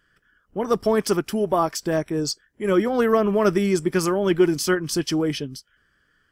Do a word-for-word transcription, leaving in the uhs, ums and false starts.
One of the points of a toolbox deck is, you know, you only run one of these because they're only good in certain situations.